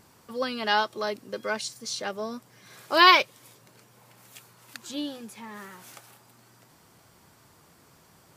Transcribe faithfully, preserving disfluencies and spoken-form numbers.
Shoveling it up like the brush is the shovel. Okay. Jeans have.